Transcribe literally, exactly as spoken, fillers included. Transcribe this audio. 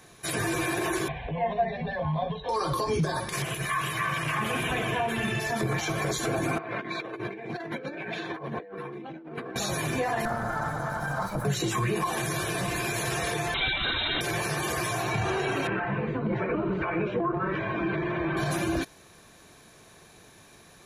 Hold on, call me back. Yeah. This is real. Dinosaur.